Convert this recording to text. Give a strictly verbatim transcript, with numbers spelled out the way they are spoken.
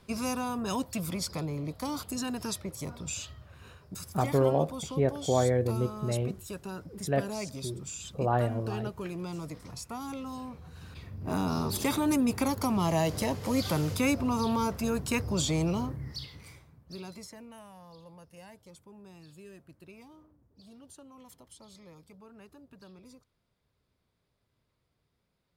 Η Ιδέρα με ό,τι βρίσκανε υλικά χτίζανε τα σπίτια τους. Abroad, he acquired the nickname Levski, Lion το ένα κολλημένο δίπλα στα άλλο. Φτιάχνανε μικρά καμαράκια που ήταν και υπνοδωμάτιο και κουζίνα. Δηλαδή σε ένα δωματιάκι, ας πούμε, δύο επί τρία, γινόντουσαν όλα αυτά που σας λέω. Και μπορεί να ήταν πενταμελής.